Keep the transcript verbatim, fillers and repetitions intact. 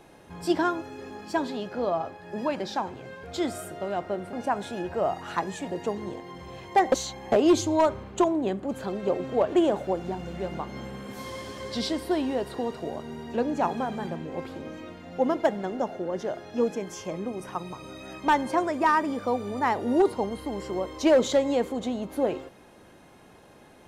嵇康像是一个无畏的少年，至死都要奔赴；像是一个含蓄的中年。但谁说中年不曾有过烈火一样的愿望呢？只是岁月蹉跎，棱角慢慢的磨平，我们本能的活着，又见前路苍茫，满腔的压力和无奈无从诉说，只有深夜付之一醉。